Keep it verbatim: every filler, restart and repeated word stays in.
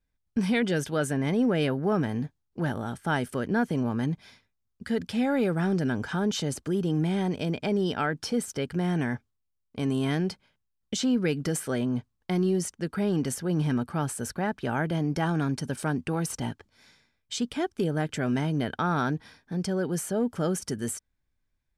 There just wasn't any way a woman, well, a five-foot-nothing woman, could carry around an unconscious, bleeding man in any artistic manner. In the end, she rigged a sling and used the crane to swing him across the scrapyard and down onto the front doorstep. She kept the electromagnet on until it was so close to the